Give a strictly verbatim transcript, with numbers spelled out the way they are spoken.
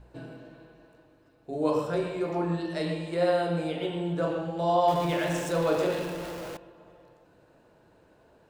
هو خير الأيام عند الله عز وجل،